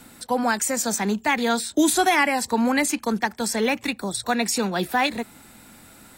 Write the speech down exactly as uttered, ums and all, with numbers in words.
como accesos sanitarios, uso de áreas comunes y contactos eléctricos, conexión Wi-Fi.